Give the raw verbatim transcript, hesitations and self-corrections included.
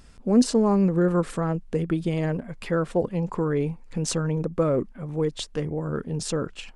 Once along the riverfront, they began a careful inquiry concerning the boat of which they were in search.